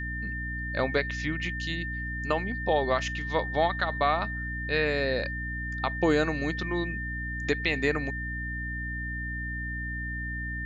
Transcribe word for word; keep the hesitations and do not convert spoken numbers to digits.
é um backfield que não me empolga. Eu acho que vão acabar é, apoiando muito, no, dependendo muito